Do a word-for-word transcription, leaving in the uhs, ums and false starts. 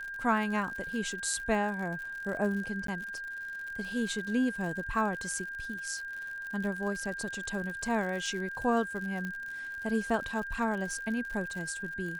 crying out that he should spare her her own contempt, that he should leave her the power to seek peace, and her voice had such a tone of terror as she recoiled from him that he felt how powerless any protest would be.